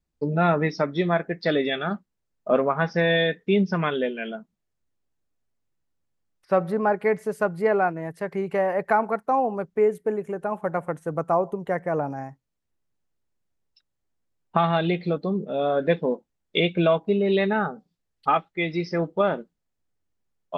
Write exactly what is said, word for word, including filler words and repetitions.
तुम ना अभी सब्जी मार्केट चले जाना और वहां से तीन सामान ले लेना। सब्जी मार्केट से सब्जियां लाने हैं। अच्छा ठीक है, एक काम करता हूँ, मैं पेज पे लिख लेता हूँ फटाफट से। बताओ तुम क्या क्या लाना है। हाँ हाँ, लिख लो तुम। अ, देखो, एक लौकी ले लेना, हाफ के जी से ऊपर।